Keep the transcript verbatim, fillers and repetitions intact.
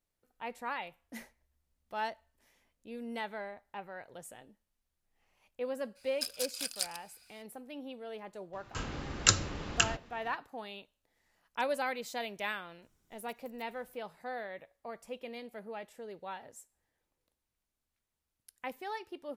I try, but you never, ever listen. It was a big issue for us and something he really had to work on. But by that point, I was already shutting down as I could never feel heard or taken in for who I truly was. I feel like people